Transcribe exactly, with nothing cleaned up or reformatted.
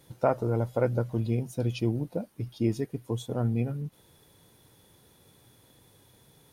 Notata dalla fredda accoglienza ricevuta, e chiese che fossero almeno